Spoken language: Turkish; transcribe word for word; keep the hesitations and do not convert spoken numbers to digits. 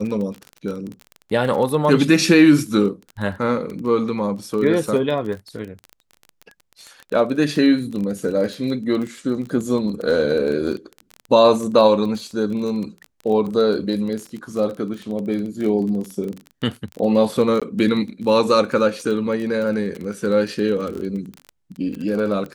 Bana da mantık geldi. Yani o zaman Ya bir işte... de şey üzdü. Heh. Ha, böldüm abi, söyle Söyle sen. söyle abi söyle. Ya bir de şey üzdü mesela. Şimdi görüştüğüm kızın eee, bazı davranışlarının orada benim eski kız arkadaşıma benziyor olması. Ondan sonra benim bazı arkadaşlarıma yine hani mesela şey var, benim bir yerel arkadaşım